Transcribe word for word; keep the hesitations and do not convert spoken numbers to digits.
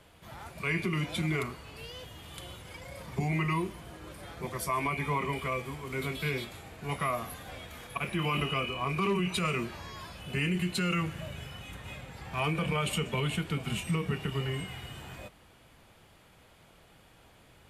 రైతులు ఇచ్చిన భూములు ఒక సామాజిక వర్గం కాదు, లేదంటే ఒక పార్టీ వాళ్ళు కాదు, అందరూ ఇచ్చారు. దేనికి ఇచ్చారు? ఆంధ్ర రాష్ట్ర భవిష్యత్తు దృష్టిలో పెట్టుకుని